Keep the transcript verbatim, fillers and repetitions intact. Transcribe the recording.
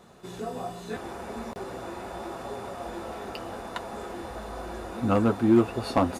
Another beautiful sunset.